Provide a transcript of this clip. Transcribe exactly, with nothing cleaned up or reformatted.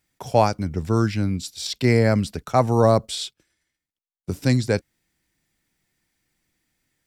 caught in the diversions, the scams, the cover-ups, the things that